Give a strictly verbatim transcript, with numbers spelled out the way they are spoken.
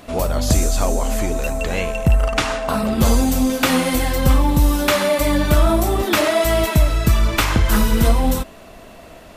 What I see is how I feel, and damn, I'm alone.